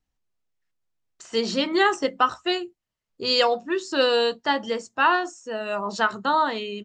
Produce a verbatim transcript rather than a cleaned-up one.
C'est génial, c'est parfait. Et en plus, euh, tu as de l'espace, euh, un jardin et